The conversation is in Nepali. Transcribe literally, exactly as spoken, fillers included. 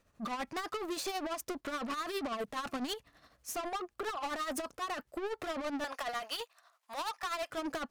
घटनाको विषयवस्तु प्रभावी भए तापनि समग्र अराजकता र कुप्रबन्धनका लागि म कार्यक्रमका